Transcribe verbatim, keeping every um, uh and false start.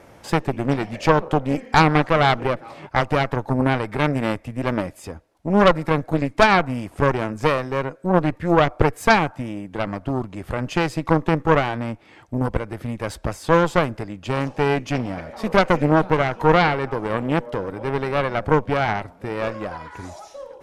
sette duemiladiciotto di Alma Calabria al Teatro Comunale Grandinetti di Lamezia. Un'ora di tranquillità di Florian Zeller, uno dei più apprezzati drammaturghi francesi contemporanei, un'opera definita spassosa, intelligente e geniale. Si tratta di un'opera corale dove ogni attore deve legare la propria arte agli altri.